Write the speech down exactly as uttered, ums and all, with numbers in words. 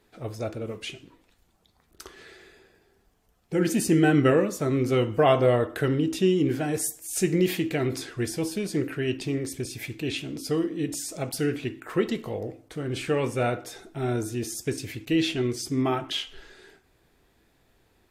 of that adoption. W T C members and the broader community invest significant resources in creating specifications. So it's absolutely critical to ensure that uh, these specifications match